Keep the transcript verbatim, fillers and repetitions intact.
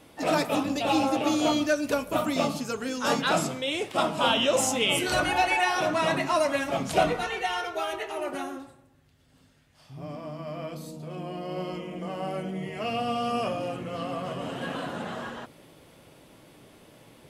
Like in the easy bee doesn't come for free. She's a real lady. As for me, how you'll see. Slow me body down and wind it all around. Slow me body down and wind it all around. Hasta mañana.